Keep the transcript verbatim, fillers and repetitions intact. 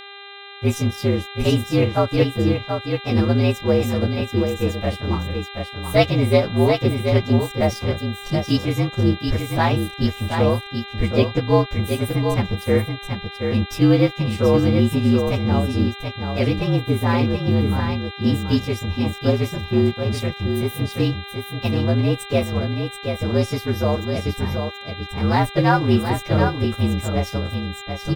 This ensures tastier, healthier, healthier, healthier, and eliminates waste, eliminates waste, stays fresh for longer. Second is that Wolf Second is that cooking special. Key features include precise heat control, predictable, predictable temperature, temperature, intuitive controls, and easy-to-use technology. Everything is designed with you in mind. These features enhance flavors of food, ensure consistency, and eliminates guesswork. Eliminates guesswork. Delicious results, delicious results every time. And last but not least, this code, cleaning special, cleaning special.